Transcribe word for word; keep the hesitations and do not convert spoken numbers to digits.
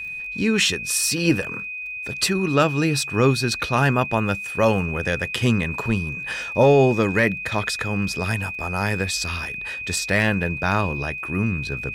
You should see them. The two loveliest roses climb up on the throne where they're the king and queen. All the red coxcombs line up on either side to stand and bow like grooms of the